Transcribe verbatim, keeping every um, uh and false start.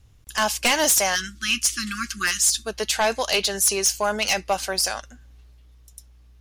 Afghanistan lay to the northwest, with the tribal agencies forming a buffer zone.